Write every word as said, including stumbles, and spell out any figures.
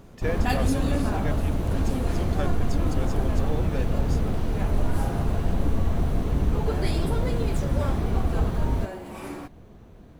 was negativ für unsere Gesundheit bzw. unsere Umwelt aus.